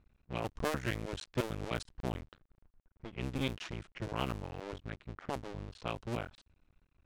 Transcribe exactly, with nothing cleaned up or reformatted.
While Pershing was still in West Point, the Indian chief Geronimo was making trouble in the southwest.